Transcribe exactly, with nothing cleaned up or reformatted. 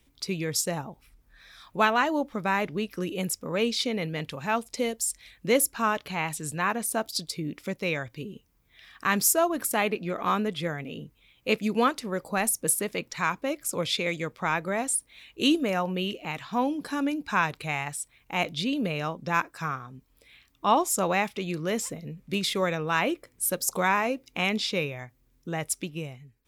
to yourself. While I will provide weekly inspiration and mental health tips, this podcast is not a substitute for therapy. I'm so excited you're on the journey. If you want to request specific topics or share your progress, email me at homecomingpodcast at gmail dot com. Also, after you listen, be sure to like, subscribe, and share. Let's begin.